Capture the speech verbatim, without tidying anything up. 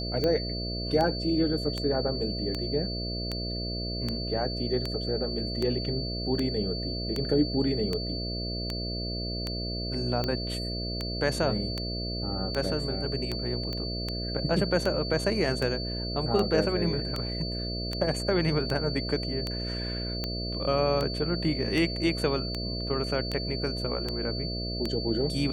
अच्छा, क्या चीज़ है जो सबसे ज़्यादा मिलती है, ठीक है? हम्म, क्या चीज़ है जो सबसे ज़्यादा मिलती है लेकिन पूरी नहीं होती, लेकिन कभी पूरी नहीं होती? लालच, पैसा। नहीं। हाँ, पैसा पैसा। मिलता भी नहीं है भाई हमको तो। पै- अच्छा, पैसा पैसा ही आंसर है। हमको हाँ, तो पैसा भी पैसा नहीं ही है। मिलता भाई। पैसा भी नहीं मिलता है ना, दिक्कत ये है। अ, चलो ठीक है, एक एक सवाल, थोड़ा सा टेक्निकल सवाल है मेरा भी पूछो पूछो। कि